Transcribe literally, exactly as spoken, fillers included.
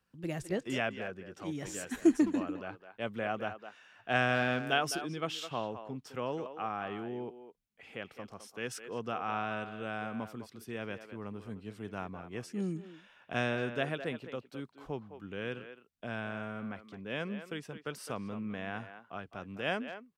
Begeistret? Jeg ble digitalt yes. begeistret som bare det. Jeg ble det. Uh, nei, altså, universal kontroll er jo helt fantastisk, og det er, uh, man får lyst til å si, jeg vet ikke hvordan det funker, fordi det er magisk. Mm. Uh, det er helt enkelt at du kobler uh, Mac'en din, for eksempel, sammen med iPaden din,